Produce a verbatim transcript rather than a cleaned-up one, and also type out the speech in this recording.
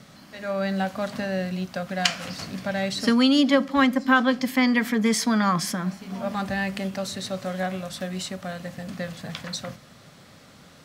Pero en la Corte de Delitos Graves. Y para eso, so we need to appoint the public defender for this one also. Vamos a tener que entonces otorgar los servicios para el defensor.